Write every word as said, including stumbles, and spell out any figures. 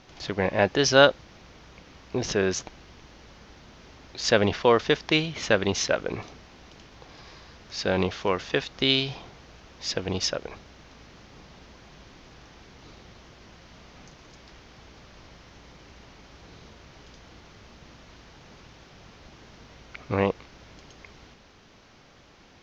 So we're going to add this up. This is seventy-four fifty, seventy-seven. seventy-four fifty, seventy-seven. All right.